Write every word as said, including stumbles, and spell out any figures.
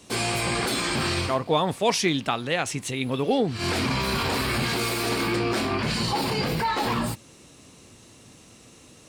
Gaurkoan Fosil taldea hitz egingo dugu.